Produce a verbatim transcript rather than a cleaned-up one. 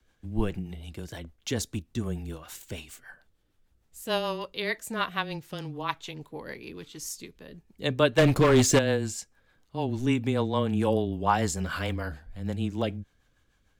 wouldn't. And he goes, I'd just be doing you a favor. So Eric's not having fun watching Corey, which is stupid. But then Corey says, oh, leave me alone, you old Weisenheimer. And then he, like,